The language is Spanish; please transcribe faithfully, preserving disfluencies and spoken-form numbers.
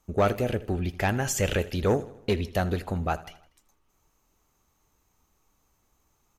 Guardia Republicana se retiró evitando el combate.